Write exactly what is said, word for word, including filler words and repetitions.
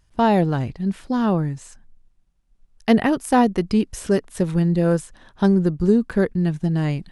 firelight and flowers. And outside the deep slits of windows hung the blue curtain of the night,